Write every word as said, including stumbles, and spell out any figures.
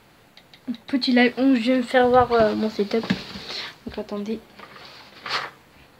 Petit live, je vais me faire voir euh, mon setup. Donc attendez.